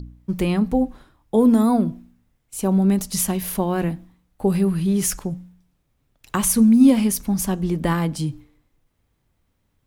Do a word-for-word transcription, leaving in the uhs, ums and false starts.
um tempo ou não, se é o momento de sair fora, correr o risco, assumir a responsabilidade